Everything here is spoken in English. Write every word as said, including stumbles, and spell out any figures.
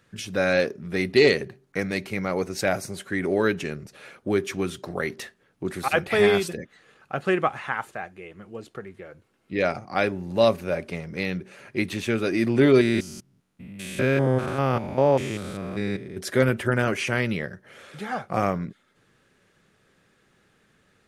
that they did, and they came out with Assassin's Creed Origins, which was great, which was fantastic. I played, I played about half that game. It was pretty good. Yeah, I loved that game, and it just shows that it literally is, it's going to turn out shinier. Yeah. Um.